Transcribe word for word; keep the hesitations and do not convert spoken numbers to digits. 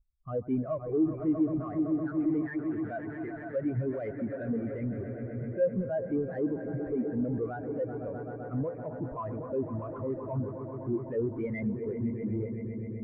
I've been up all the previous night, feeling anxious about the ship spreading her way through so many dangers, certain about being able to complete the number of aspects of, and much occupied in closing my correspondence, to which there would be an end to it in a year.